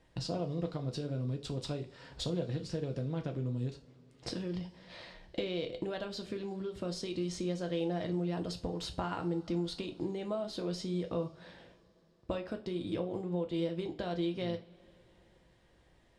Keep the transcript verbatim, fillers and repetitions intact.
Og så er der nogen, der kommer til at være nummer et, to og tre. Så vil jeg da helst have, det var Danmark, der blev nummer et. Selvfølgelig. Øh, nu er der jo selvfølgelig mulighed for at se det i Sears Arena og alle mulige andre sportsbarer, men det er måske nemmere, så at sige, at boykotte det i år nu, hvor det er vinter, og det ikke er